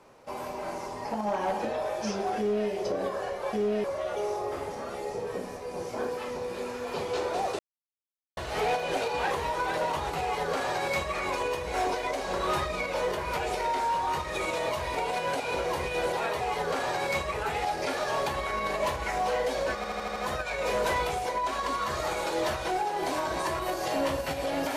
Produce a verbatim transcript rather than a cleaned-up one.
God, the Creator, creator.